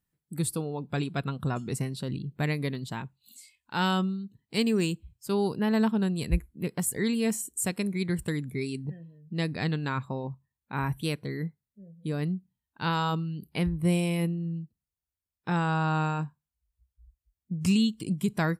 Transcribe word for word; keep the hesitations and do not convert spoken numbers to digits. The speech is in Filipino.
gusto mo magpalipat ng club essentially. Parang ganun siya. Um, anyway, so naalala ko nun, nag, as early as second grade or third grade, mm-hmm. nag-ano na ako, uh, theater. Mm-hmm. Yun. Um, and then, uh, Glee guitar